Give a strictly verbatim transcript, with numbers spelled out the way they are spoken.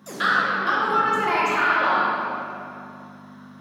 อ้าวน้องรู้ว่านักแสดงช้าเหรอ